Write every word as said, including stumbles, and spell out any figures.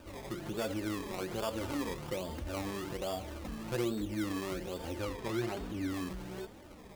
그 가지를 결합을 함으로써 여러분들과 새로운 유형을 발견할 수 있는